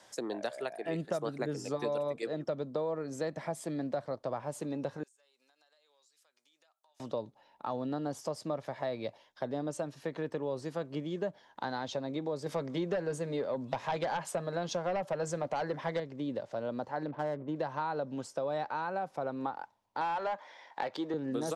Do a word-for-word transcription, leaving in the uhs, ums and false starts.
تحسّن من دخلك اللي أنت يحسمح بت لك إنّك تقدر بالضبط، تجيب أنت بتدوّر إزاي تحسّن من دخلك، طَب هاحسّن من دخلي إزاي؟ إن أنا ألاقي وظيفة جديدة أفضل، أو إن أنا أستثمر في حاجة، خلّينا مثلًا في فكرة الوظيفة الجديدة، أنا عشان أجيب وظيفة جديدة لازم يبقى بحاجة أحسن من اللي أنا شغّالها، فلازم أتعلّم حاجة جديدة، فلمّا أتعلّم حاجة جديدة هاعلى بمستوايا أعلى، فلمّا أعلى أكيد الناس بالضبط.